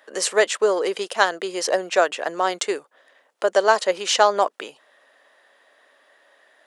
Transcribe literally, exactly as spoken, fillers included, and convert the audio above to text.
This wretch will, if he can, be his own judge, and mine too, but the latter he shall not be.